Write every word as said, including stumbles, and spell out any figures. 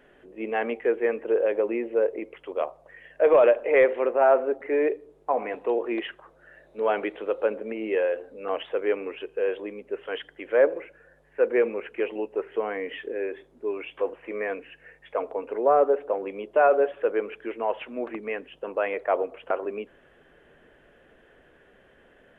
dinâmicas entre a Galiza e Portugal. Agora, é verdade que aumenta o risco. No âmbito da pandemia, nós sabemos as limitações que tivemos, sabemos que as lotações eh, dos estabelecimentos estão controladas, estão limitadas, sabemos que os nossos movimentos também acabam por estar limitados.